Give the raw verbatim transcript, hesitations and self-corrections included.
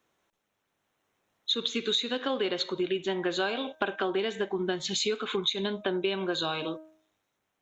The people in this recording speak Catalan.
Substitució de calderes que utilitzen gasoil per calderes de condensació que funcionen també amb gasoil.